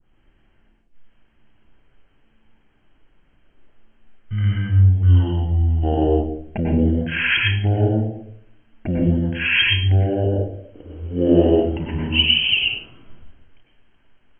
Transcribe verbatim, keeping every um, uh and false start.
Точно, точно в адрес.